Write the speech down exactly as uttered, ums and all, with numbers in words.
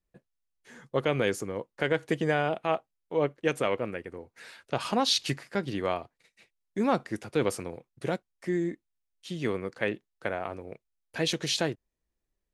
わかんないよ。その科学的な、あ、わやつはわかんないけど、ただ話聞く限りは、うまく、例えばその、ブラック企業の会から、あの、退職したい